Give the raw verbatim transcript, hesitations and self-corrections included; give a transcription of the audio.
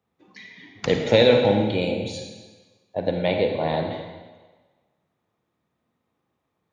They play their home games at the Megatland.